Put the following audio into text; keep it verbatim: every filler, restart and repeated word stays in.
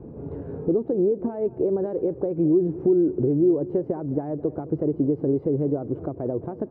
तो दोस्तों ये था एक एम आधार ऐप का एक यूजफुल रिव्यू। अच्छे से आप जाए तो काफ़ी सारी चीज़ें सर्विसेज है जो आप उसका फ़ायदा उठा सकते हैं।